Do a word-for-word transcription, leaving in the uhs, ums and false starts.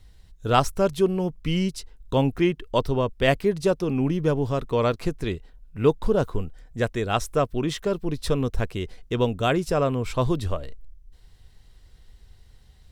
রাস্তার জন্য pitch, concrete অথবা প্যাকেটজাত নুড়ি ব্যবহার করার ক্ষেত্রে লক্ষ্য রাখুন যাতে রাস্তা পরিষ্কার পরিচ্ছন্ন থাকে এবং গাড়ি চালানো সহজ হয়।